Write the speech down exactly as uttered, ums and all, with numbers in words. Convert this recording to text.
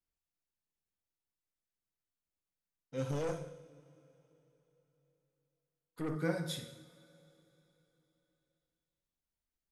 Aham. Crocante.